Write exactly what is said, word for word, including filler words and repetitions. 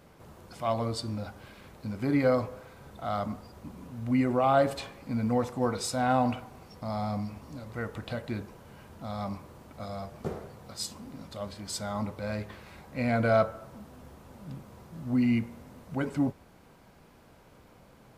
follows in the in the video. Um, we arrived in the North Gorda Sound, um, a very protected. Um, uh, it's obviously a sound, a bay, and uh, we went through